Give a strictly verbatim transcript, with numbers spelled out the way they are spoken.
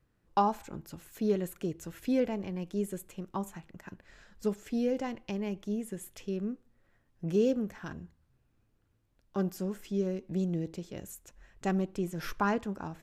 oft und so viel es geht, so viel dein Energiesystem aushalten kann, so viel dein Energiesystem geben kann und so viel wie nötig ist, damit diese Spaltung aufhört,